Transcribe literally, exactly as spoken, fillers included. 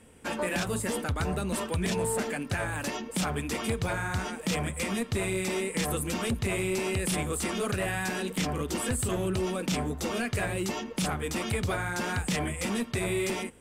Alterados y hasta banda nos ponemos a cantar. ¿Saben de qué va? M N T, es dos mil veinte, sigo siendo real. Quien produce solo, antiguo Cobra Kai. ¿Saben de qué va? M N T.